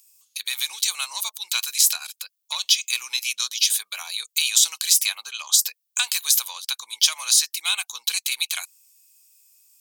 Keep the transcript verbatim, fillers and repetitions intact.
e benvenuti a una nuova puntata di Start. Oggi è lunedì dodici febbraio e io sono Cristiano Dell'Oste. Anche questa volta cominciamo la settimana con tre temi tratti.